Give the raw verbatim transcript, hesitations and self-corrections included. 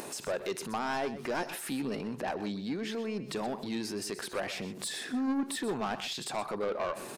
but it's my gut feeling that we usually don't use this expression too, too much to talk about our